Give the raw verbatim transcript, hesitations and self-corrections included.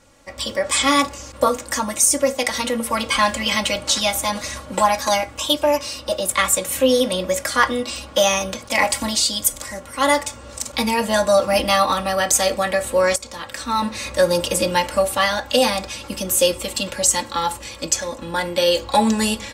Paper pad. Both come with super thick one hundred forty pound three hundred G S M watercolor paper. It is acid free, made with cotton, and there are twenty sheets per product, and they're available right now on my website wonder forest dot com. The link is in my profile, and you can save fifteen percent off until Monday only.